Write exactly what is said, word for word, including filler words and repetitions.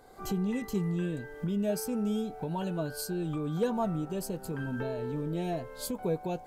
听你的听你，明年是你，我妈的嘛是有一样嘛米的些出门呗，有呢是乖乖